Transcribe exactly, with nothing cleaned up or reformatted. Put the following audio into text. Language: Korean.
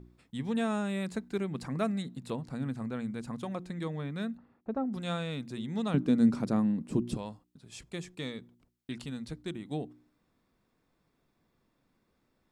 이 분야의 책들은 뭐 장단이 있죠. 당연히 장단이 있는데 장점 같은 경우에는 해당 분야에 이제 입문할 때는 가장 좋죠. 쉽게 쉽게 읽히는 책들이고